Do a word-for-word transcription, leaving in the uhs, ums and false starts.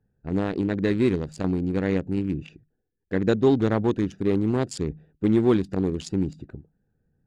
Она иногда верила в самые невероятные вещи. Когда долго работаешь в реанимации, поневоле становишься мистиком.